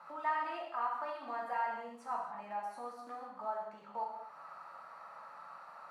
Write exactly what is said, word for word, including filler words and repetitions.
फुलाले आफै मजा लिन्छ भनेर सोच्नु गल्ती हो।